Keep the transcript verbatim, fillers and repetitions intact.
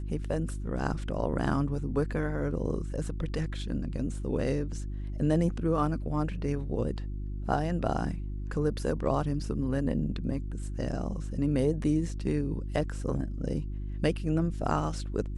He fenced the raft all round with wicker hurdles as a protection against the waves, and then he threw on a quantity of wood. By and by, Calypso brought him some linen to make the sails, and he made these too excellently, making them fast with